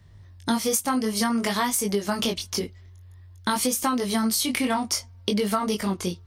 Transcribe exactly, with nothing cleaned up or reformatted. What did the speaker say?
Un festin de viande grasse et de vin capiteux. Un festin de viande succulente et de vin décanté.